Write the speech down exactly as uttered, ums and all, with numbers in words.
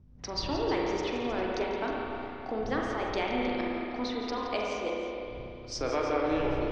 Attention, la question euh, gagne pas. Combien ça gagne un consultant S I S? Ça va varier en fait.